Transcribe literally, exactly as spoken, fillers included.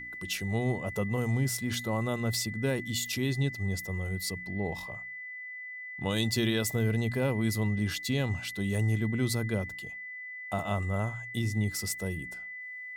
Почему от одной мысли, что она навсегда исчезнет, мне становится плохо? Мой интерес наверняка вызван лишь тем, что я не люблю загадки, а она из них состоит.